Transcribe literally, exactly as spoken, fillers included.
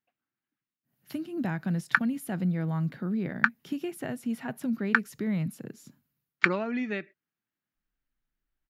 Thinking back on his twenty-seven-year-long career, Kike says he's had some great experiences. Probably the